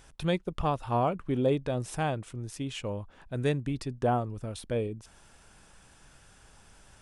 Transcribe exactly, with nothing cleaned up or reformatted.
To make the path hard, we laid down sand from the seashore and then beat it down with our spades.